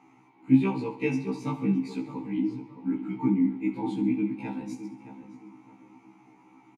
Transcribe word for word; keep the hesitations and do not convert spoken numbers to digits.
Plusieurs orchestres symphoniques se produisent, le plus connu étant celui de Bucarest.